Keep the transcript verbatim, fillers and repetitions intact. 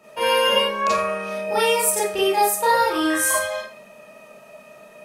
We used to be best buddies.